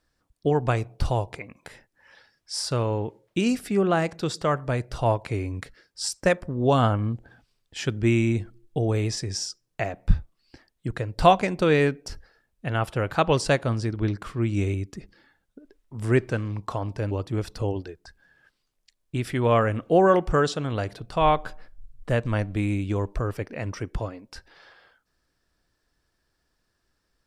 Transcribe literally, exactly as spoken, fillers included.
or by talking. So if you like to start by talking, step one should be Oasis app. You can talk into it, and after a couple of seconds, it will create written content, what you have told it. If you are an oral person and like to talk, that might be your perfect entry point.